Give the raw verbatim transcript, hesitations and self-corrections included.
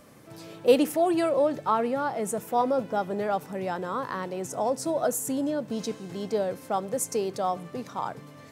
eighty-four-year-old Arya is a former governor of Haryana and is also a senior B J P leader from the state of Bihar.